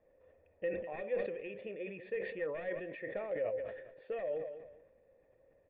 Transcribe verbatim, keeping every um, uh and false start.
In August of eighteen eighty-six, he arrived in Chicago. So,